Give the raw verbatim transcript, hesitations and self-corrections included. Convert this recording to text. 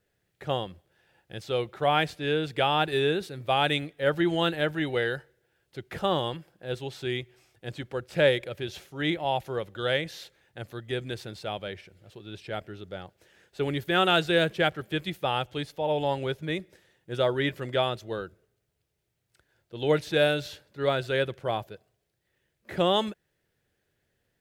come. And so Christ is, God is, inviting everyone everywhere to come, as we'll see, and to partake of His free offer of grace and forgiveness and salvation. That's what this chapter is about. So when you found Isaiah chapter fifty-five, please follow along with me as I read from God's Word. The Lord says through Isaiah the prophet, "Come,